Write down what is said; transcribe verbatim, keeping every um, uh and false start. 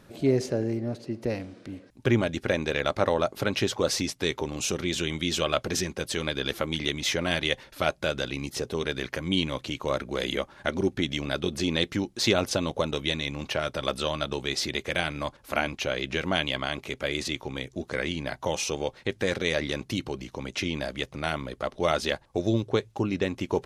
Chiesa dei nostri tempi. Prima di prendere la parola, Francesco assiste con un sorriso in viso alla presentazione delle famiglie missionarie fatta dall'iniziatore del cammino, Chico Arguello. A gruppi di una dozzina e più si alzano quando viene enunciata la zona dove si recheranno, Francia e Germania, ma anche paesi come Ucraina, Kosovo e terre agli antipodi come Cina, Vietnam e Papuasia, ovunque con l'identico